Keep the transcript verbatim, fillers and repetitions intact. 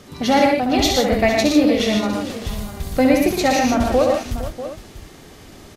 Жарик помешивать до окончания режима. Поместить в чашу морковь.